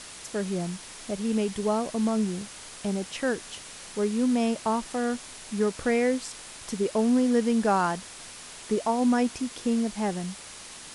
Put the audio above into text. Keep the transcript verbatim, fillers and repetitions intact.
for him, that he may dwell among you in a church where you may offer your prayers to the only living God, the Almighty King of heaven.